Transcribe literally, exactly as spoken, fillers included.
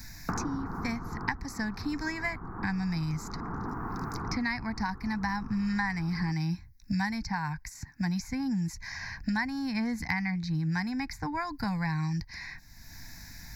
fifth episode. Can you believe it? I'm amazed. Tonight we're talking about money, honey. Money talks. Money sings. Money is energy. Money makes the world go round.